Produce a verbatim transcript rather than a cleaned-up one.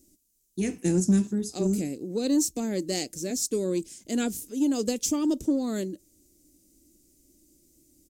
Yep, that was my first book. Okay, what inspired that? Because that story, and I've, you know, that trauma porn,